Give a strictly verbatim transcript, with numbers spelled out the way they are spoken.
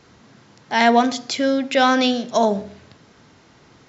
I want to join in. Oh.